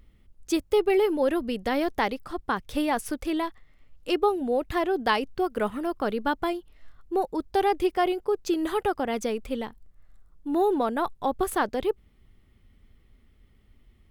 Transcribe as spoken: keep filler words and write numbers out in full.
ଯେତେବେଳେ ମୋର ବିଦାୟ ତାରିଖ ପାଖେଇ ଆସୁଥିଲା ଏବଂ ମୋଠାରୁ ଦାୟିତ୍ୱ ଗ୍ରହଣ କରିବା ପାଇଁ ମୋ ଉତ୍ତରାଧିକାରୀଙ୍କୁ ଚିହ୍ନଟ କରାଯାଇଥିଲା, ମୋ ମନ ଅବସାଦରେ